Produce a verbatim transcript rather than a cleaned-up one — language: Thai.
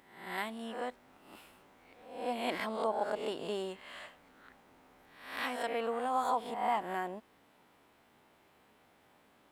อันนี้ก็ยังเห็นทำตัวปกติดีใครจะไปรู้แล้วว่าเขาคิดแบบนั้น